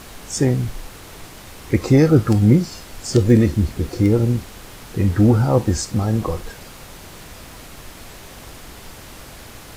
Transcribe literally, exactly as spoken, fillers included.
zehn. Bekehre du mich, so will ich mich bekehren, denn du, Herr, bist mein Gott.